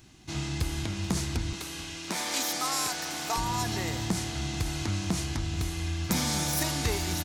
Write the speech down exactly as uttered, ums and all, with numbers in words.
Ich mag Wale. Die finde ich